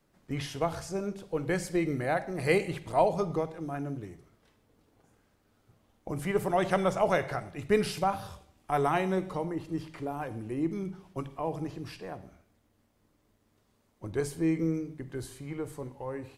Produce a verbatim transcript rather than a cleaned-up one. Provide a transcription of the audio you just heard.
die schwach sind und deswegen merken, hey, ich brauche Gott in meinem Leben. Und viele von euch haben das auch erkannt. Ich bin schwach, alleine komme ich nicht klar im Leben und auch nicht im Sterben. Und deswegen gibt es viele von euch,